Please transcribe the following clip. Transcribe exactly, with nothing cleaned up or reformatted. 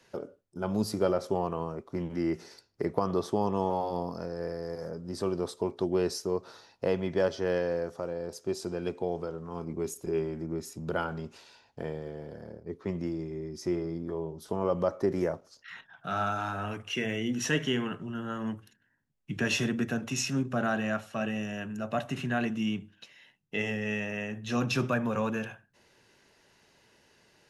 la musica la suono e quindi e quando suono eh, di solito ascolto questo e mi piace fare spesso delle cover, no, di questi, di questi brani. Eh, e quindi sì, io suono la batteria. Ah, ok. Sai che un- una- mi piacerebbe tantissimo imparare a fare la parte finale di eh, Giorgio by Moroder.